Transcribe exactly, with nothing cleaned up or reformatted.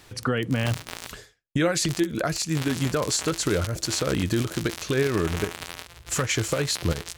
It's great, man. You actually do, actually, you're not stuttery, I have to say. You do look a bit clearer and a bit fresher faced, mate.